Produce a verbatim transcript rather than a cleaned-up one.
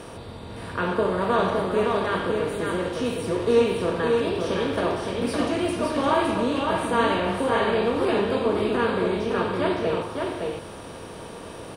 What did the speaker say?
Ancora una volta però nato questo esercizio e ritornati in centro, vi suggerisco poi di passare ancora almeno un minuto con entrambe le ginocchia al petto